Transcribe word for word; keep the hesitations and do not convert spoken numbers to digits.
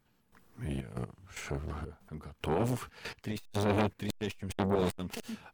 Я готов, трясящимся голосом